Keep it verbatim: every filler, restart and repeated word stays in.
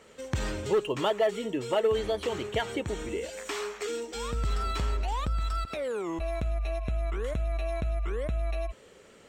votre magazine de valorisation des quartiers populaires.